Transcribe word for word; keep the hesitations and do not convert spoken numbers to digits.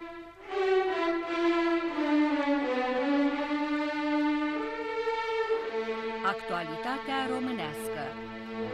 Actualitatea românească.